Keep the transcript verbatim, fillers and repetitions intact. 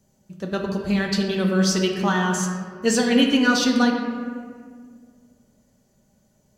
The Biblical Parenting University class. Is there anything else you'd like